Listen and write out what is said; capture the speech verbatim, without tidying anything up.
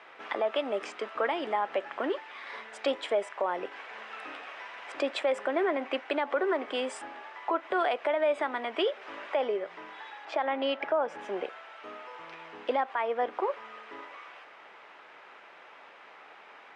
అలాగే నెక్స్ట్ కూడా ఇలా పెట్టుకొని స్టిచ్ వేసుకోవాలి. స్టిచ్ వేసుకొని మనం తిప్పినప్పుడు మనకి కుట్టు ఎక్కడ వేసామన్నది తెలీదు, చాలా నీట్గా వస్తుంది. ఇలా పై వరకు